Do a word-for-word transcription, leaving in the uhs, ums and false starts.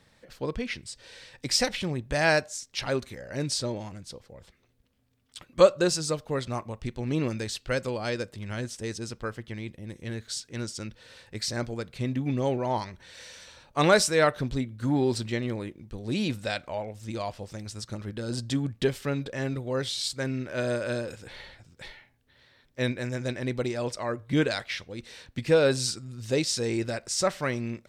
for the patients, exceptionally bad childcare, and so on and so forth. But this is, of course, not what people mean when they spread the lie that the United States is a perfect, unique, innocent example that can do no wrong. Unless they are complete ghouls who genuinely believe that all of the awful things this country does do different and worse than uh, uh, and and then anybody else are good, actually, because they say that suffering